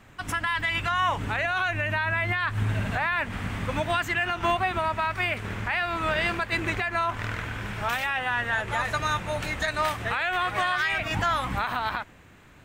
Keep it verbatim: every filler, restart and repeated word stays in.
Sa nanay ko. Ayun, nanay niya. Ayan, kumukuha sila ng bukay mga papi. Ayun, yung matindi dyan, no? Ayan, ayan, ayan. Sa mga pogi dyan, no? Ayun, mga pogi. Dito.